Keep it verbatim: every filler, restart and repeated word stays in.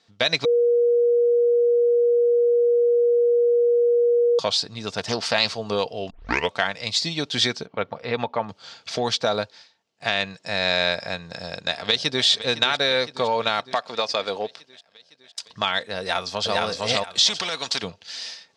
ben ik wel... gasten niet altijd heel fijn vonden om met elkaar in één studio te zitten. Wat ik me helemaal kan voorstellen. En, uh, en uh, nou ja, weet je, dus uh, na de corona pakken we dat wel weer op. Maar uh, ja, dat was wel, ja, dat was wel superleuk om te doen.